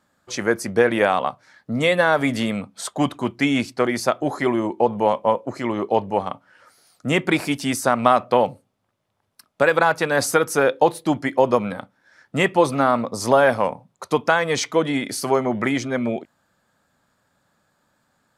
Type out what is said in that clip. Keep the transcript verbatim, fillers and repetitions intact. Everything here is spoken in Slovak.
či veci Beliála. Nenávidím skutku tých, ktorí sa uchyľujú od Boha. Uchyľujú od Boha. Neprichytí sa ma to. Prevrátené srdce odstúpi odo mňa. Nepoznám zlého, kto tajne škodí svojmu blížnemu.